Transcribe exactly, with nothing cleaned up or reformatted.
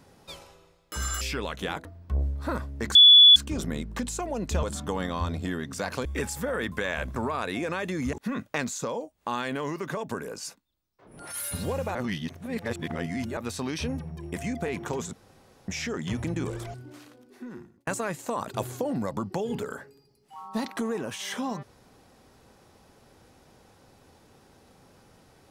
Sherlock Yak? Huh. Excuse me, could someone tell what's going on here exactly? It's very bad karate, and I do yak. Hmm. And so, I know who the culprit is. What about who you have the solution? If you pay close, I'm sure you can do it. Hmm. As I thought, a foam rubber boulder. That gorilla sure